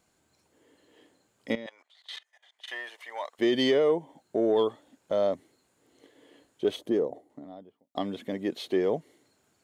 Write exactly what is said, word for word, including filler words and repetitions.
and choose if you want video or uh, just still. And I just, I'm just going to get still.